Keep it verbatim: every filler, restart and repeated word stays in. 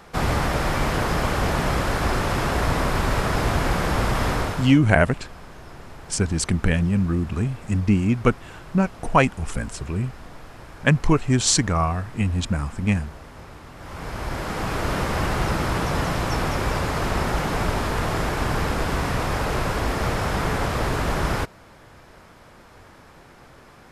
"You have it," said his companion rudely, indeed, but not quite offensively, and put his cigar in his mouth again.